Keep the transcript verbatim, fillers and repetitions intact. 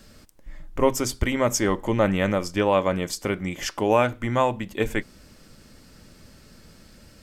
Proces prijímacieho konania na vzdelávanie v stredných školách by mal byť efektívny.